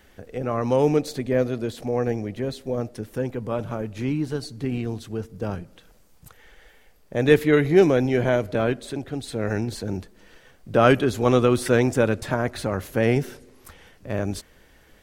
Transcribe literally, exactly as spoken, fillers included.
In our moments together this morning, we just want to think about how Jesus deals with doubt. And if you're human, you have doubts and concerns, and doubt is one of those things that attacks our faith. And